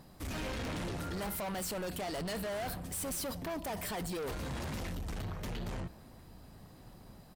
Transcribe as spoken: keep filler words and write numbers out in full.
L'information locale à neuf heures, c'est sur Pontac Radio.